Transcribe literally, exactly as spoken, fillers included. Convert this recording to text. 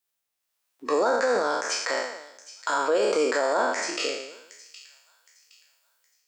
была галактика, а в этой галактике